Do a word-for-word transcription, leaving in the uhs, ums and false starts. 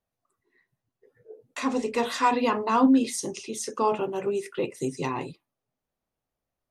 Cafodd ei garcharu am naw mis yn Llys y Goron ar Wyddgrug ddydd Iau.